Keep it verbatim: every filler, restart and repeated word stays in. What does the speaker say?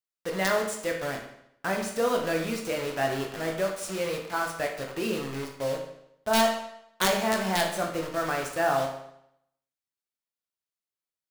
But now it's different. I'm still of no use to anybody, and I don't see any prospect of being useful, but I have had something for myself.